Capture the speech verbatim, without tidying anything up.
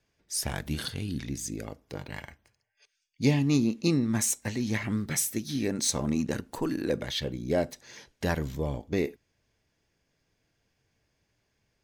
سعدی خیلی زیاد دارد. یعنی این مسئله همبستگی انسانی در کل بشریت در واقع